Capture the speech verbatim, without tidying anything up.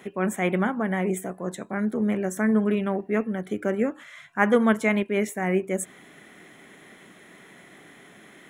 પણ સાઈડમાં બનાવી શકો છો, પરંતુ મેં લસણ ડુંગળીનો ઉપયોગ નથી કર્યો। આદુ મરચાંની પેસ્ટ આ રીતે